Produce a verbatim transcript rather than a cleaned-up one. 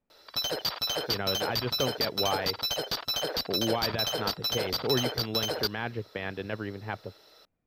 You know, I just don't get why why that's not the case. Or you can link your Magic Band and never even have to